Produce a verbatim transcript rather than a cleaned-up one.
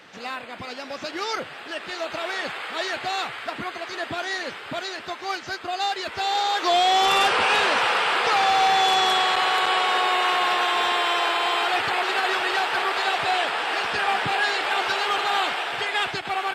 Larga para Jan Bosellur, le queda otra vez, ahí está, la pelota la tiene Paredes, Paredes tocó el centro al área, está, ¡gol! ¡Gol! Extraordinario, brillante, Rutilante, Esteban Paredes, grande de verdad, llegaste para marcar.